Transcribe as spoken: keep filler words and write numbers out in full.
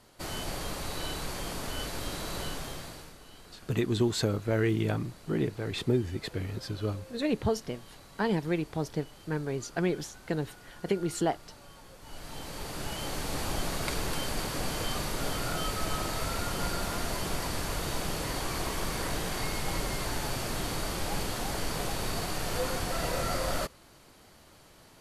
But it was also a very, um, really a very smooth experience as well. It was really positive. I only have really positive memories. I mean, it was kind of, I think we slept.